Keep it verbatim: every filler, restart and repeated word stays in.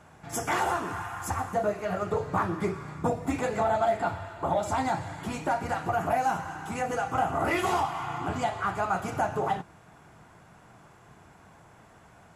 Sekarang saatnya bagi kalian untuk bangkit. Buktikan kepada mereka bahwasanya kita tidak pernah rela, kita tidak pernah ridho melihat agama kita Tuhan